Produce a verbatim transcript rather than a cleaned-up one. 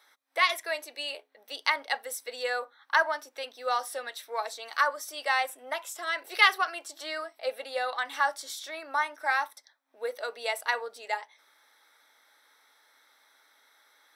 that is going to be the end of this video. I want to thank you all so much for watching. I will see you guys next time. If you guys want me to do a video on how to stream Minecraft with O B S, I will do that.